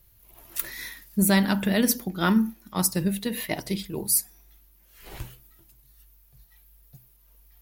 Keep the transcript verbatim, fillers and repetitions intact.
Sein aktuelles Programm: Aus der Hüfte fertig los!